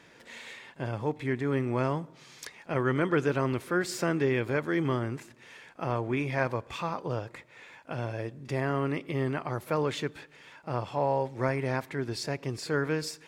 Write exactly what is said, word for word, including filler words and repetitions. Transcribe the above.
I uh, hope you're doing well. Uh, remember that on the first Sunday of every month, uh, we have a potluck uh, down in our fellowship uh, hall right after the second service.